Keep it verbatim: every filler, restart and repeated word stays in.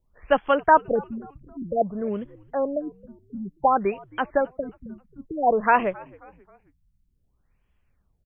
ਸਫਲਤਾ ਪ੍ਰਤੀ ਦਾ ਜਨੂੰਨ ਇਹਨਾਂ ਦੇ ਅਸਲ ਆ ਰਿਹਾ ਹੈ।